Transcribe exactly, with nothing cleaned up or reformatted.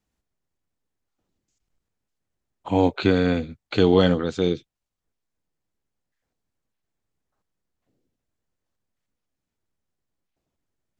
Oh, qué, qué bueno, gracias a Dios.